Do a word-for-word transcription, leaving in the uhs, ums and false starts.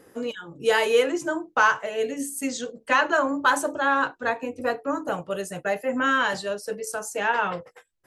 União. E aí eles não pa- eles se ju- cada um passa para para quem tiver de plantão, por exemplo, a enfermagem, o serviço social,